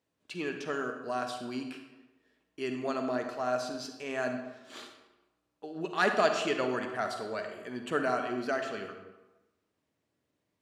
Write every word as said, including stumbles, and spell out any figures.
Tina Turner last week in one of my classes, and I thought she had already passed away, and it turned out it was actually her